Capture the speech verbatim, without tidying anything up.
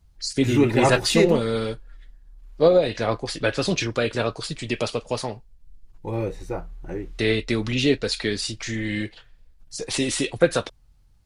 Tu fais Tu joues des, avec les des raccourcis et actions. tout? euh, Ouais, ouais, avec les raccourcis. Bah, de toute façon, tu joues pas avec les raccourcis, tu dépasses pas trois cents. Ouais, ouais, c'est ça. Ah oui. T'es, t'es obligé parce que si tu. C'est, c'est, en fait, ça